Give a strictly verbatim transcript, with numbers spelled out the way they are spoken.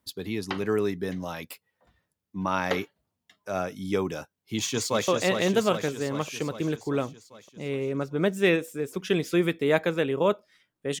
but he has literally been like my uh, Yoda. He's just like, אין דבר כזה, משהו שמתאים לכולם. אז באמת זה סוג של ניסוי וטעייה כזה לראות, ויש